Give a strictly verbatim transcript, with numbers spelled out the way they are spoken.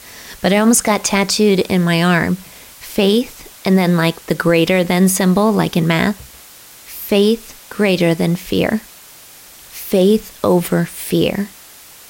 But I almost got tattooed in my arm. Faith, and then like the greater than symbol, like in math. Faith greater than fear. Faith over fear.